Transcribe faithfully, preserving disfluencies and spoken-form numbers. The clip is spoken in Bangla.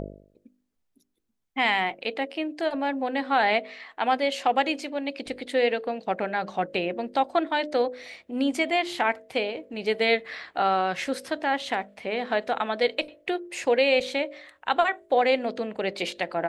হ্যাঁ, এটা কিন্তু আমার মনে হয় আমাদের সবারই জীবনে কিছু কিছু এরকম ঘটনা ঘটে, এবং তখন হয়তো নিজেদের স্বার্থে, নিজেদের আহ, সুস্থতার স্বার্থে হয়তো আমাদের একটু সরে এসে আবার পরে নতুন করে চেষ্টা করা